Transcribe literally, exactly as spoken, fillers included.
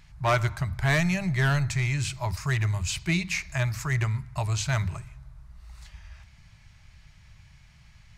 by the companion guarantees of freedom of speech and freedom of assembly.